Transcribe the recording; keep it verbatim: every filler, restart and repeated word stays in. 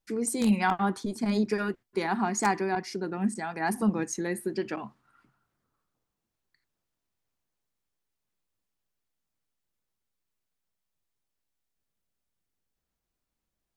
书信，然后提前一周点好下周要吃的东西，然后给他送过去，类似这种。